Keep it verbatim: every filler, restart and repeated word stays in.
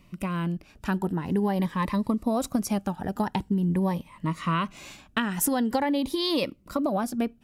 การทางกฎหมายด้วยนะคะทั้งคนโพสต์คนแชร์ต่อแล้วก็แอดมินด้วยนะคะอ่าส่วนกรณีที่เขาบอกว่าจะไป